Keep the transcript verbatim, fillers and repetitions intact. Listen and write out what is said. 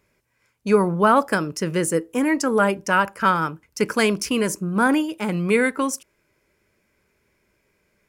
You're welcome to visit inner delight dot com to claim Tina's Money and Miracles